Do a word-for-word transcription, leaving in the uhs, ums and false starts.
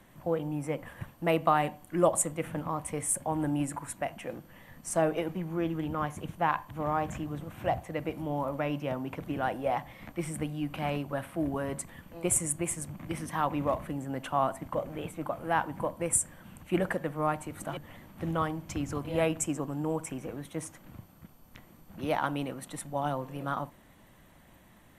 supporting music made by lots of different artists on the musical spectrum. So it would be really, really nice if that variety was reflected a bit more on radio, and we could be like, yeah, this is the U K, we're forward. Mm. This is this is this is how we rock things in the charts. We've got this, we've got that, we've got this. If you look at the variety of stuff, the nineties or the yeah. eighties or the noughties, it was just, yeah, I mean, it was just wild, the amount of